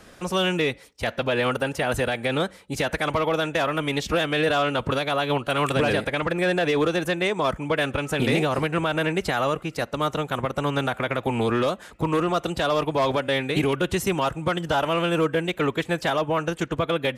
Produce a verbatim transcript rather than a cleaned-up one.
అండి చెత్త భలే ఉంటుందని చాలా సిరాగ్గాను ఈ చెత్త కనపడకూడదంటే ఎవరైనా మినిస్టర్ ఎమ్మెల్యే రావాలండి అప్పుడు దాకా అలాగే ఉంటానే ఉంటుంది చెత్త కనపడింది కదండి అది ఎవరో తెలుసండి మార్కింగ్ బోర్డ్ ఎంట్రన్స్ అండి గవర్నమెంట్ లో మారినానండి చాలా వరకు ఈ చెత్త మాత్రం కనపడుతూనే ఉందండి అక్కడక్కడ కొన్ని ఊర్లో కొన్ని ఊర్లు మాత్రం చాలా వరకు బాగుపడ్డాయండి ఈ రోడ్డు వచ్చేసి మార్కింగ్ బోర్డ్ నుంచి ధారవాడ రోడ్డు అండి ఇక్కడ లొకేషన్ చాలా బాగుంటుంది చుట్టుపక్కల